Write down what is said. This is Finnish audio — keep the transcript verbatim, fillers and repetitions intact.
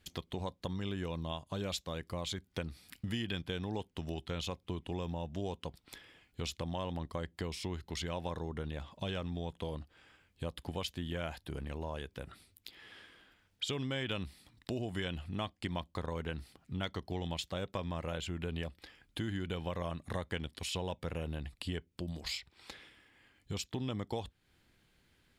tuhatta miljoonaa ajasta aikaa sitten viidenteen ulottuvuuteen sattui tulemaan vuoto, josta maailmankaikkeus suihkusi avaruuden ja ajan muotoon jatkuvasti jäähtyen ja laajeten. Se on meidän puhuvien nakkimakkaroiden näkökulmasta epämääräisyyden ja tyhjyyden varaan rakennettu salaperäinen kieppumus. Jos tunnemme kohta